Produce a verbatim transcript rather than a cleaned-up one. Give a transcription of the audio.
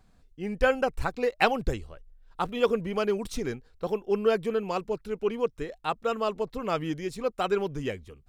ইন্টার্নরা থাকলে এমনটাই হয়। আপনি যখন বিমানে উঠছিলেন তখন অন্য একজনের মালপত্রের পরিবর্তে আপনার মালপত্র নামিয়ে দিয়েছিল তাদের মধ্যেই একজন।